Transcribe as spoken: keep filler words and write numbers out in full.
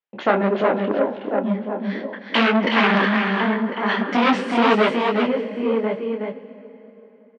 trouble, trouble, trouble. And, uh, and, uh, do you see that, do you see that,